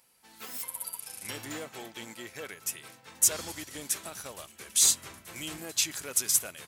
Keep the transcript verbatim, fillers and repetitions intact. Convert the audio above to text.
Media Holding-i Hereti წარმოგვიდგენთ ახალ ამბებს. ნინა ჩიხრაძესთან